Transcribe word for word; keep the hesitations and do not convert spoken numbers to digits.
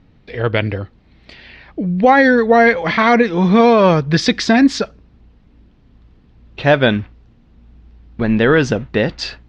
Airbender. Why are why? How did uh, The Sixth Sense? Kevin, when there is a bit